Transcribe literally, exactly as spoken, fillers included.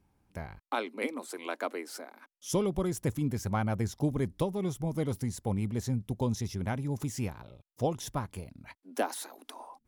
Al menos en la cabeza. Solo por este fin de semana descubre todos los modelos disponibles en tu concesionario oficial. Volkswagen. Das Auto.